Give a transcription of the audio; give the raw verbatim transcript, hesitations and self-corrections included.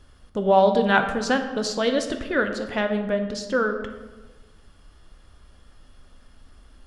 The wall did not present the slightest appearance of having been disturbed.